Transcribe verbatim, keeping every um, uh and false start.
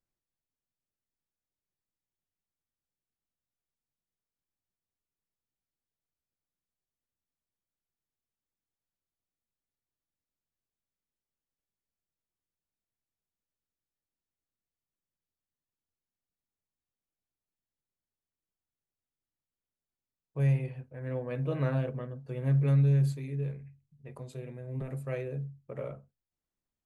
Pues en el momento nada, hermano. Estoy en el plan de decir de, de conseguirme un air fryer para